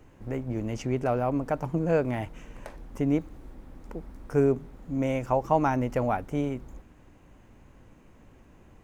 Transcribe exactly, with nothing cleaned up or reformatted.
ได้อยู่ในชีวิตเราแล้วมันก็ต้องเลิกไงทีนี้คือเมย์เขาเข้ามาในจังหวะที่